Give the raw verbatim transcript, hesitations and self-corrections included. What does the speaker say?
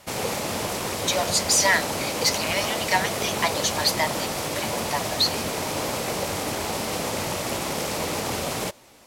George Sand escribió irónicamente años más tarde, preguntándose: